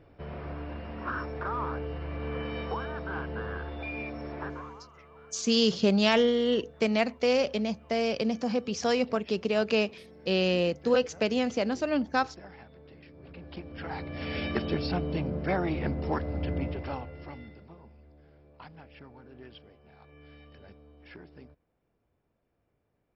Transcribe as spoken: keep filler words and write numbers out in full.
Sí, genial tenerte en este, en estos episodios porque creo que eh, tu experiencia, no solo en Hubs,